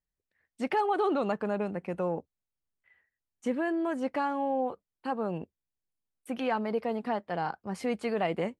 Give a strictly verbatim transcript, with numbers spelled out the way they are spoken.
時間はどんどんなくなるんだけど、自分の時間を多分、次アメリカに帰ったら、まあ週いちぐらいで